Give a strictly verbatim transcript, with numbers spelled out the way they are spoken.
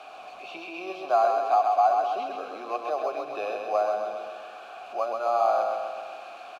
He's not a top five receiver. You look at what he did when, when uh,